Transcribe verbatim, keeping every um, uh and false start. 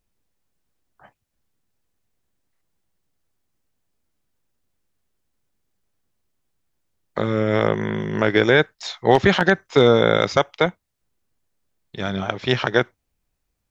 آم، مجالات، هو في حاجات آه، ثابتة، يعني في حاجات